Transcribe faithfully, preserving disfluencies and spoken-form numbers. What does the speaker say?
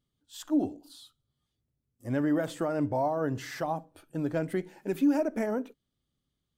schools, in every restaurant and bar and shop in the country. And if you had a parent